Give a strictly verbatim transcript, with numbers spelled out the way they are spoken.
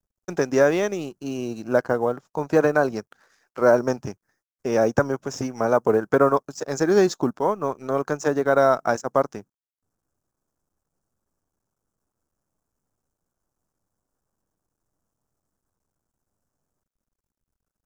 entendía bien y, y la cagó al confiar en alguien, realmente. Eh, ahí también, pues sí, mala por él. Pero no, en serio se disculpó, no, no alcancé a llegar a, a esa parte.